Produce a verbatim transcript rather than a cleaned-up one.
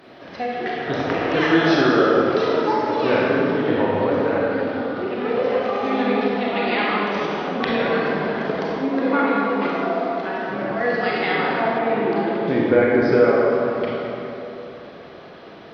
Just, just reach your, uh, yeah, you can hold it like that. Where's my camera? Let me back this out.